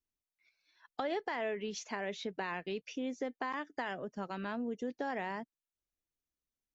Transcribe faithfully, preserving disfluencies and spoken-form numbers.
آیا برای ریش تراش برقی پریز برق در اتاق من وجود دارد؟